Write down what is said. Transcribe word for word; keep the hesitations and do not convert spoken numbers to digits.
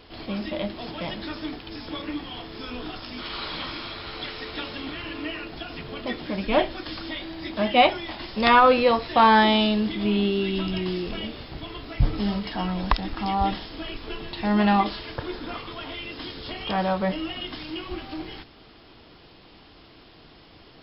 seem to itch again. That's pretty good. Okay, now you'll find the, don't tell me what they're called, terminals. Start over.